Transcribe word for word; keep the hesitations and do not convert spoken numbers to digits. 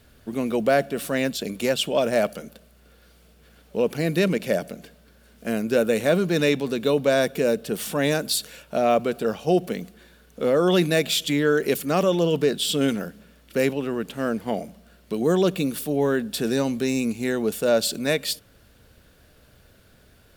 We're going to go back to France, and guess what happened? Well, a pandemic happened. And uh, they haven't been able to go back uh, to France, uh, but they're hoping uh, early next year, if not a little bit sooner, to be able to return home. But we're looking forward to them being here with us next